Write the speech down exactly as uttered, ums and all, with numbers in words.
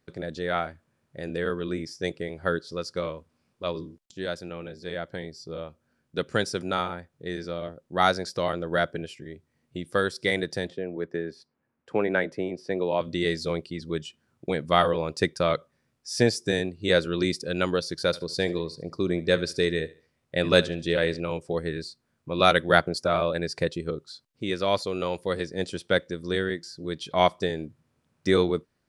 looking at J I and their release, thinking Hurts, let's go. That was you guys are known as J I Paints. Uh, the Prince of Nye is a rising star in the rap industry. He first gained attention with his twenty nineteen single off D A Zoinkies, which went viral on TikTok. Since then, he has released a number of successful singles, including Devastated and Legend. J I is known for his melodic rapping style and his catchy hooks. He is also known for his introspective lyrics, which often deal with